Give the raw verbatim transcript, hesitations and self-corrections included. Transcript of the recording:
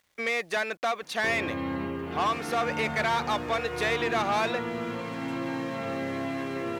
में जनतब छैन, हम सब एकरा अपन चल रहल